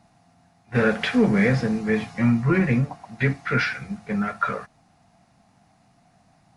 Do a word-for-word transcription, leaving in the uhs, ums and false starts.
There are two ways in which inbreeding depression can occur.